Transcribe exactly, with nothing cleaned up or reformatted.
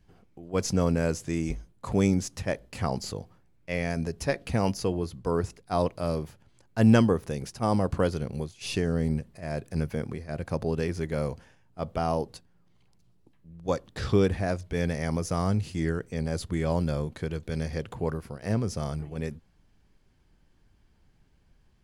what's known as the Queens Tech Council. And the Tech Council was birthed out of a number of things. Tom, our president, was sharing at an event we had a couple of days ago about what could have been Amazon here, and as we all know, could have been a headquarter for Amazon when it